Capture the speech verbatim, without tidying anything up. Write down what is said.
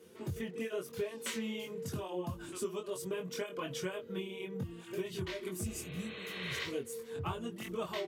Fehlt dir das Benzin, Trauer, so wird aus meinem Trap ein Trap-Meme. Welche Wack-M Cs Blut spritzt, alle die behaupten,